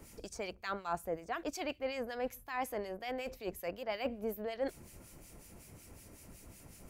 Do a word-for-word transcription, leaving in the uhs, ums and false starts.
içerikten bahsedeceğim. İçerikleri izlemek isterseniz de Netflix'e girerek dizilerin